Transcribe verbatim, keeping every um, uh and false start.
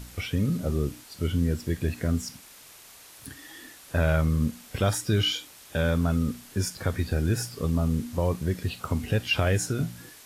Fasching, also zwischen jetzt wirklich ganz ähm, plastisch, äh, man ist Kapitalist und man baut wirklich komplett Scheiße,